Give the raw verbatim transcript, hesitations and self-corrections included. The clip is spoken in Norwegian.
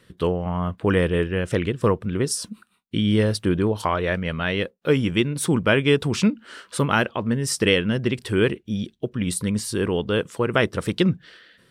og polerer felger, forhåpentligvis. I studio har jeg med meg Øyvind Solberg Thorsen, som er administrerende direktør i Opplysningsrådet for Veitrafikken.